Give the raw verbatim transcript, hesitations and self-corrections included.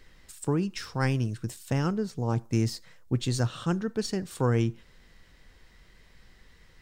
free trainings with founders like this, which is one hundred percent free.